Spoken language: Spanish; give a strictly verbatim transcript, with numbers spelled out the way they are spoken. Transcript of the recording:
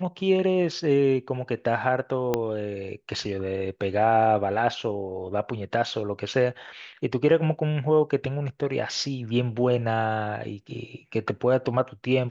no quieres eh, como que estás harto, eh, qué sé yo, de pegar balazo o dar puñetazo o lo que sea, y tú quieres como que un juego que tenga una historia así, bien buena y que, que te pueda tomar tu tiempo